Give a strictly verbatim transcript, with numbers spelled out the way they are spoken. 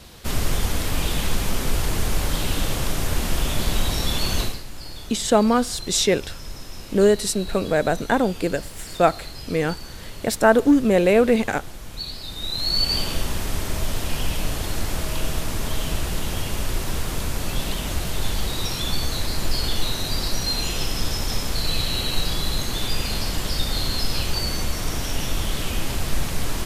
I sommer specielt nåede jeg til sådan et punkt, hvor jeg bare sådan, I don't give a fuck mere. Jeg startede ud med at lave det her.